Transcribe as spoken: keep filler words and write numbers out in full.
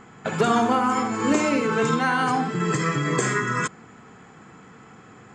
I don't want to leave it now.